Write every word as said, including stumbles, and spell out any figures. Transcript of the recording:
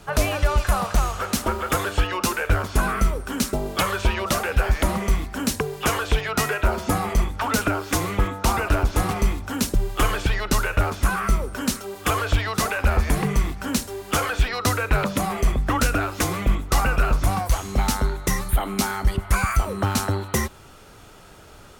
I mean, don't come. Let me see you do the dance. Let me see you do the dance. Let me see you do the dance. Do the dance. Do the dance. Let me see you do the dance. Let me see you do the dance. Let me see you do the dance. Do the dance. Do the dance. Fama, fama, fama.